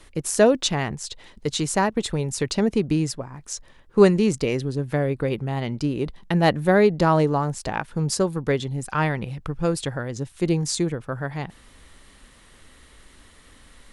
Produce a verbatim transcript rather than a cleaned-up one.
It so chanced that she sat between Sir Timothy Beeswax, who in these days was a very great man indeed, and that very Dolly Longstaff whom Silverbridge in his irony had proposed to her as a fitting suitor for her hand.